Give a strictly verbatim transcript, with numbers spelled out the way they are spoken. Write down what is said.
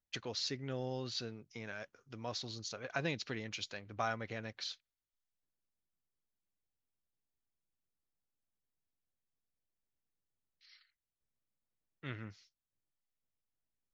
electrical signals and you know the muscles and stuff. I think it's pretty interesting, the biomechanics. Hmm.